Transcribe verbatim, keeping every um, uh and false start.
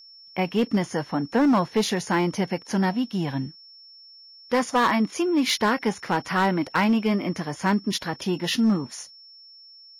Ergebnisse von Thermo Fisher Scientific zu navigieren. Das war ein ziemlich starkes Quartal mit einigen interessanten strategischen Moves.